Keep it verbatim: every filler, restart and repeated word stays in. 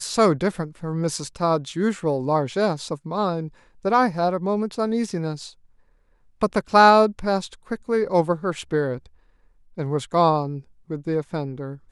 so different from Missus Todd's usual largesse of mind that I had a moment's uneasiness. But the cloud passed quickly over her spirit, and was gone with the offender.